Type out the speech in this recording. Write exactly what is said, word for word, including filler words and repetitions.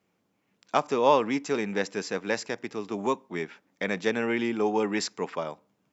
After all, retail investors have less capital to work with and a generally lower risk profile.